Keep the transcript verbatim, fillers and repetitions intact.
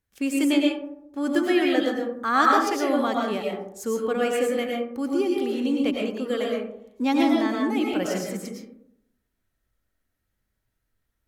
ഫിസിനെ പുതുമയുള്ളതും ആകർഷകവുമാക്കിയ സൂപ്പർവൈസറുടെ പുതിയ ക്ലീനിംഗ് ടെക്നിക്കുകളെ ഞങ്ങൾ നന്നായി പ്രശംസിച്ചു.